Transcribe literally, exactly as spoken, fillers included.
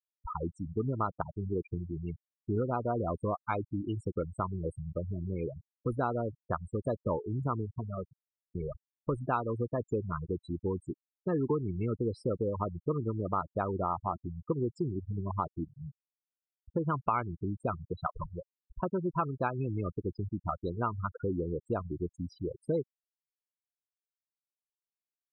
牌子，你都没有办法打进这个群组里面。比如说大家都在聊说 I G、Instagram 上面有什么东西的内容，或是大家都在讲说在抖音上面看到什么内容，或是大家都说在追哪一个直播主。那如果你没有这个设备的话，你根本就没有办法加入到他的话题，你根本就进不去那个话题里面。所以像巴尔尼就是这样一个小朋友，他就是他们家因为没有这个经济条件，让他可以拥有这样的一个机器人，所以